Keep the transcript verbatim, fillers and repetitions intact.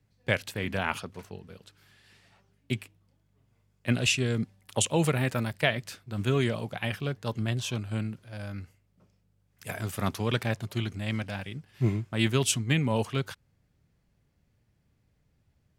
per twee dagen bijvoorbeeld. Ik, en als je als overheid daarnaar kijkt, dan wil je ook eigenlijk dat mensen hun, um, ja, hun verantwoordelijkheid natuurlijk nemen daarin. Mm-hmm. Maar je wilt zo min mogelijk